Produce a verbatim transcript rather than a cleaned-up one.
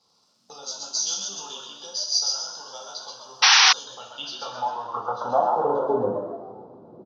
Les mencions honorífiques seran atorgades pel professor que impartisca el mòdul professional corresponent.